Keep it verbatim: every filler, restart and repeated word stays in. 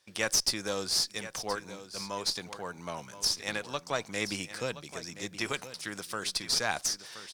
gets to those important, to those the most important, important moments. Most and it looked like maybe he could because he did do it through the first two sets.